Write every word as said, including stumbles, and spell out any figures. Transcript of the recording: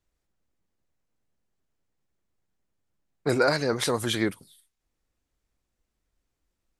الاهلي يا باشا، ما فيش غيره.